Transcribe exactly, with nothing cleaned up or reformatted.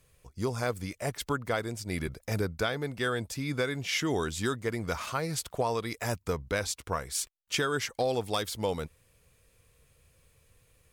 You'll have the expert guidance needed and a diamond guarantee that ensures you're getting the highest quality at the best price. Cherish all of life's moments.